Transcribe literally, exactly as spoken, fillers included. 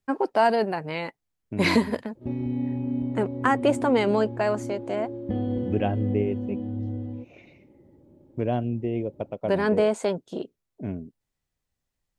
そんなことあるんだね。うん。でもアーティスト名もう一回教えて。ブランデー戦記。ブランデーがカタカブナで、ランデー戦記。うん。